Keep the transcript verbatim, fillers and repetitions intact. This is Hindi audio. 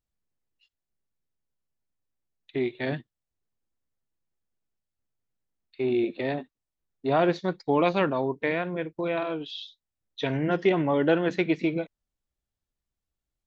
ठीक है। ठीक है यार, इसमें थोड़ा सा डाउट है यार मेरे को यार। जन्नत या मर्डर में से किसी का।